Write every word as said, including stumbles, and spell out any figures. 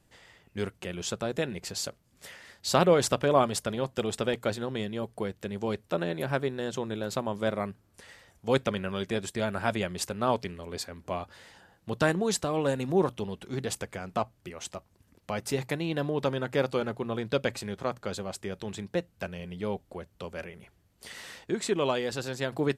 nyrkkeilyssä tai tenniksessä. Sadoista pelaamistani otteluista veikkaisin omien joukkueitteni voittaneen ja hävinneen suunnilleen saman verran. Voittaminen oli tietysti aina häviämistä nautinnollisempaa, mutta en muista olleeni murtunut yhdestäkään tappiosta. Paitsi ehkä niinä muutamina kertoina, kun olin töpeksinyt ratkaisevasti ja tunsin pettäneeni joukkuetoverini. Yksilölajeissa sen sijaan kuvittelin